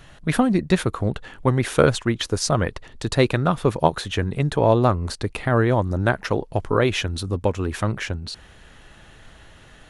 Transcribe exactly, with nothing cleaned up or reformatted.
We find it difficult when we first reach the summit to take enough of oxygen into our lungs to carry on the natural operations of the bodily functions.